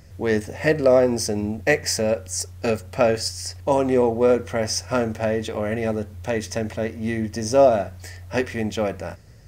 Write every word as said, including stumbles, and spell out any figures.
with headlines and excerpts of posts on your WordPress homepage or any other page template you desire. I hope you enjoyed that.